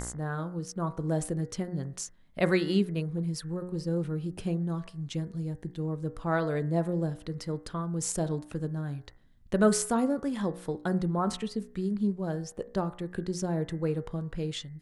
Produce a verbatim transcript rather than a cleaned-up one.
Max now was not the less in attendance. Every evening when his work was over, he came knocking gently at the door of the parlor and never left until Tom was settled for the night. The most silently helpful, undemonstrative being he was that doctor could desire to wait upon patient.